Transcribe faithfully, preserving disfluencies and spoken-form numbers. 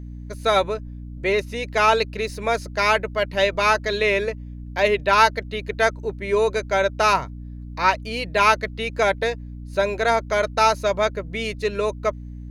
ग्राहकसब बेसीकाल Christmas card पठयबाक लेल एहि डाक टिकटक उपयोग करताह, आ ई डाक टिकट सङ्ग्रहकर्तासभक बीच लोकप्रिय भऽ गेल।